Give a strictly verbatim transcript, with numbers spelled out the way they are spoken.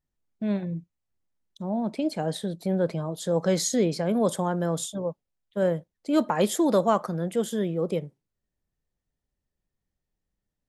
嗯，哦，听起来是真的挺好吃，我可以试一下，因为我从来没有试过。对，因为白醋的话，可能就是有点